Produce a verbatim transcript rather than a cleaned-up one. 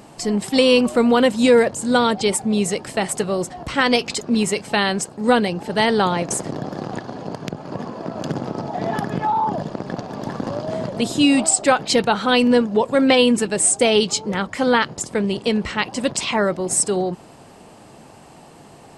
And fleeing from one of Europe's largest music festivals, panicked music fans running for their lives. The huge structure behind them, what remains of a stage, now collapsed from the impact of a terrible storm.